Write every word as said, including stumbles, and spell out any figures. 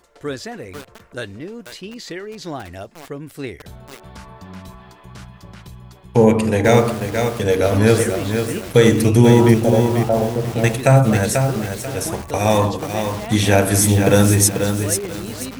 Presenting the new T-Series lineup from Fleer. Pô, que legal, que legal, que legal mesmo, mesmo. Foi tudo conectado, né? São Paulo, e já vislumbrando esse